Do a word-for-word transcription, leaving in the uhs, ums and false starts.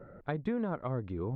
I do not argue